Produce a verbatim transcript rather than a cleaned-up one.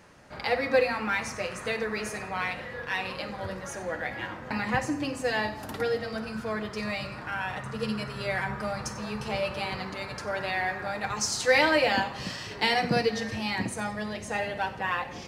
Everybody on MySpace, they're the reason why I am holding this award right now. I have some things that I've really been looking forward to doing uh, at the beginning of the year. I'm going to the U K again, I'm doing a tour there, I'm going to Australia, and I'm going to Japan, so I'm really excited about that.